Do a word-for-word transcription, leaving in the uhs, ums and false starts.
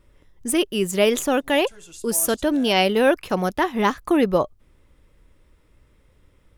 যে ইজৰাইল চৰকাৰে উচ্চতম ন্যায়ালয়ৰ ক্ষমতা হ্ৰাস কৰিব।